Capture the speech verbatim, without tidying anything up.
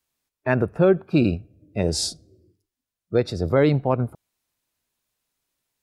And the third key is, which is a very important